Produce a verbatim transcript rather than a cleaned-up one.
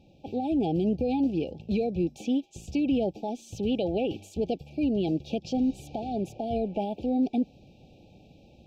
Langham in Grandview. Your boutique Studio Plus suite awaits with a premium kitchen, spa-inspired bathroom, and